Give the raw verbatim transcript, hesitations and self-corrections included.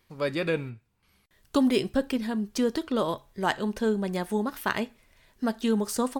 và gia đình. Cung điện Buckingham chưa tiết lộ loại ung thư mà nhà vua mắc phải, mặc dù một số phóng